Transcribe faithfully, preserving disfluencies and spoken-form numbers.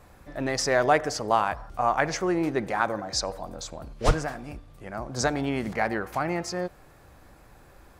and they say, I like this a lot, uh, I just really need to gather myself on this one. What does that mean? You know, does that mean you need to gather your finances?